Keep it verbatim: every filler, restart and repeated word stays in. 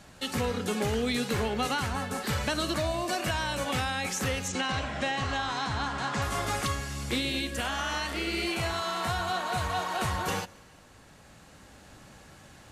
Het worden mooie dromen waar. Ben een dromer, daarom ga ik steeds naar Bella Italia.